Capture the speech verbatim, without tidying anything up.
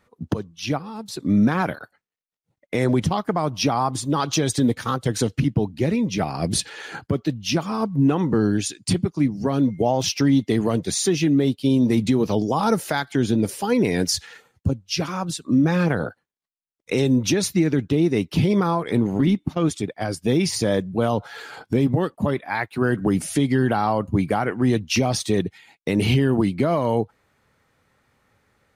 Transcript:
but jobs matter. And we talk about jobs not just in the context of people getting jobs, but the job numbers typically run Wall Street. They run decision making. They deal with a lot of factors in the finance, but jobs matter. And just the other day, they came out and reposted, as they said, well, they weren't quite accurate. We figured out, we got it readjusted, and here we go.